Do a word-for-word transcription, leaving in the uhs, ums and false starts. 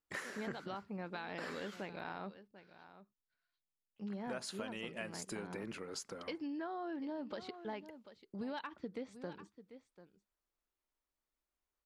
We end up laughing about it. It was like, wow. It's like, wow. Yeah, That's yeah, funny and like still that. dangerous, though. It, no, no, but she, like no, but she, we were at a distance. We were at a distance.